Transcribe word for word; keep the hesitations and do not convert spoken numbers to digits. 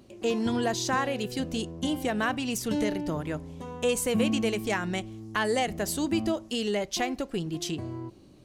e non lasciare rifiuti infiammabili sul territorio. E se vedi delle fiamme, allerta subito il centoquindici.